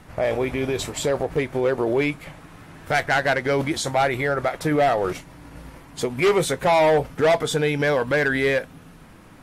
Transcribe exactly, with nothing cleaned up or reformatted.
And we do this for several people every week. In fact, I got to go get somebody here in about two hours. So give us a call, drop us an email, or better yet,